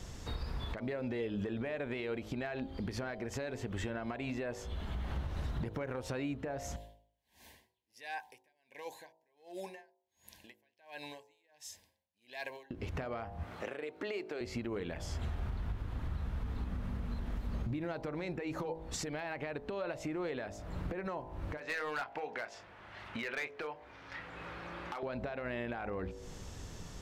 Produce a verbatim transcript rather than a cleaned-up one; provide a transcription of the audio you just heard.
Cambiaron del, del verde original, empezaron a crecer, se pusieron amarillas, después rosaditas. Ya estaban rojas, probó una, le faltaban unos días y el árbol estaba repleto de ciruelas. Vino una tormenta y dijo, se me van a caer todas las ciruelas, pero no, cayeron unas pocas y el resto aguantaron en el árbol.